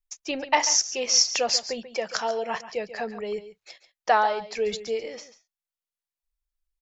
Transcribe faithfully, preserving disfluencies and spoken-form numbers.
Dim esgus dros beidio cael Radio Cymru dau drwy'r dydd.